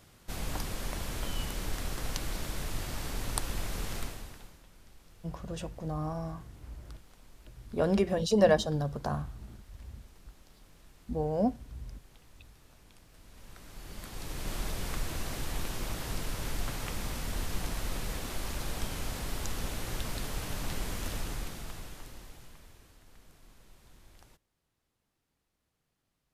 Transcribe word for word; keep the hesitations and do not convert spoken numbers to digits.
그러셨구나. 연기 변신을 하셨나 보다. 뭐?